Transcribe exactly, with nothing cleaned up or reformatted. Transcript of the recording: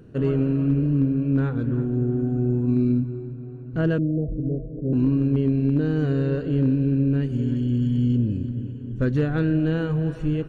معلوم ألم نخلقكم من ماء مهين فجعلناه في